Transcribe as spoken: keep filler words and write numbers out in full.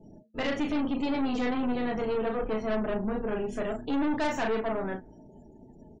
Pero Stephen King tiene millones y millones de libros porque ese hombre es muy prolífero y nunca sabe por dónde.